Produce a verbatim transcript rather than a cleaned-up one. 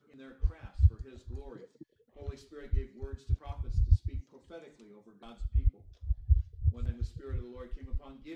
in their crafts for his glory. Holy Spirit gave words to prophets to speak prophetically over God's people. When then the Spirit of the Lord came upon Gideon,